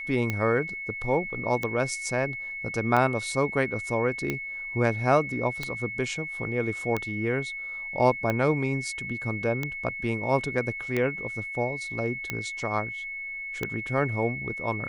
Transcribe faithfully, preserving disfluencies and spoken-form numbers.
being heard, the Pope and all the rest said that a man of so great authority, who had held the office of a bishop for nearly forty years, ought by no means to be condemned, but being altogether cleared of the faults laid to his charge, should return home with honor.